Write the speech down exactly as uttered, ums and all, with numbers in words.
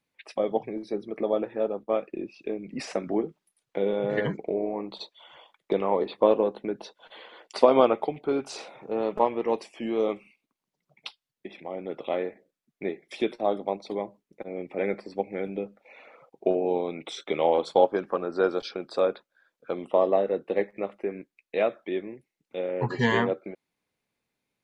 zwei Wochen ist jetzt mittlerweile her, da war ich in Istanbul. Okay. Ähm, und genau, ich war dort mit zwei meiner Kumpels, äh, waren wir dort für, ich meine, drei, nee, vier Tage waren es sogar, äh, ein verlängertes Wochenende. Und genau, es war auf jeden Fall eine sehr, sehr schöne Zeit. Ähm, war leider direkt nach dem Erdbeben, äh, deswegen Okay. hatten